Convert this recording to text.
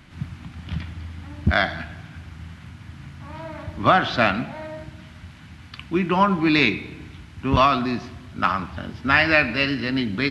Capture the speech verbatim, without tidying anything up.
uh, version, we don't believe to all this nonsense. Neither there is any basis